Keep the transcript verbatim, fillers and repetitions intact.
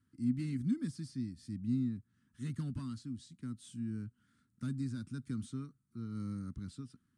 est bienvenu, mais c'est, c'est bien récompensé aussi quand tu euh, t'aides des athlètes comme ça. Euh, après ça,